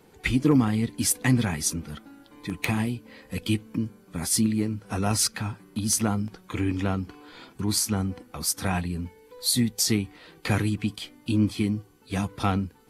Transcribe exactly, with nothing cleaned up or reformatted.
Pedro Meyer ist ein Reisender. Türkei, Ägypten, Brasilien, Alaska, Island, Grönland, Russland, Australien, Südsee, Karibik, Indien, Japan,